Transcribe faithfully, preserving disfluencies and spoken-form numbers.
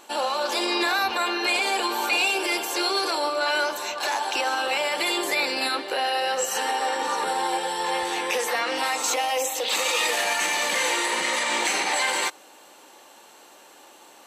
Holding up my middle finger to the world. Fuck your ribbons and your pearls. Cause I'm not just a pretty girl.